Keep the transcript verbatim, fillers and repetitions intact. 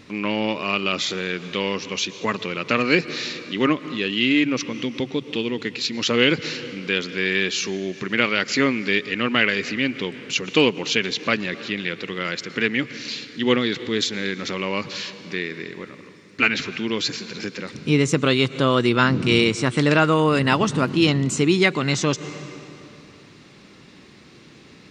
No a las eh, dos, dos y cuarto de la tarde. Y bueno, y allí nos contó un poco todo lo que quisimos saber, desde su primera reacción de enorme agradecimiento, sobre todo por ser España quien le otorga este premio. Y bueno, y después eh, nos hablaba de, de bueno, planes futuros, etcétera, etcétera. Y de ese proyecto de Iván que se ha celebrado en agosto aquí en Sevilla con esos